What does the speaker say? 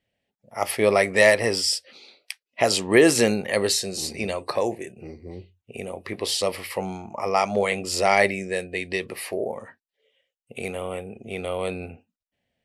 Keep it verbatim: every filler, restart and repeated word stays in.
I feel like that has has risen ever since, you know, COVID. Mm-hmm. You know, people suffer from a lot more anxiety than they did before. You know, and, you know, and